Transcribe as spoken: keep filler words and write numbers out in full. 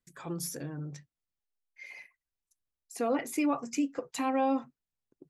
concerned. So let's see what the Teacup Tarot